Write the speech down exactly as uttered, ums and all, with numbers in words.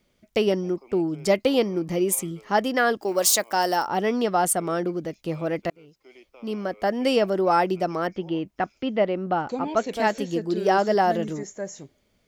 ಬಟ್ಟೆಯನ್ನುಟ್ಟು ಜಟೆಯನ್ನು ಧರಿಸಿ ಹದಿನಾಲ್ಕು ವರ್ಷಕಾಲ ಅರಣ್ಯವಾಸ ಮಾಡುವುದಕ್ಕೆ ಹೊರಟರೆ ನಿಮ್ಮ ತಂದೆಯವರು ಆಡಿದ ಮಾತಿಗೆ ತಪ್ಪಿದರೆಂಬ ಅಪಖ್ಯಾತಿಗೆ ಗುರಿಯಾಗಲಾರರು.